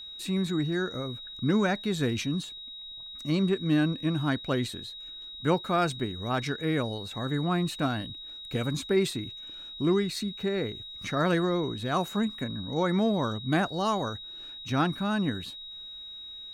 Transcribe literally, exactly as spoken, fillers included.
It seems we hear of new accusations aimed at men in high places. Bill Cosby, Roger Ailes, Harvey Weinstein, Kevin Spacey, Louis C K, Charlie Rose, Al Franken, Roy Moore, Matt Lauer, John Conyers.